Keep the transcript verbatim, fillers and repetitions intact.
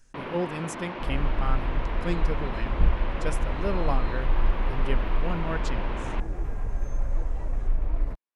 The old instinct came upon him to cling to the lamp just a little longer and give it one more chance.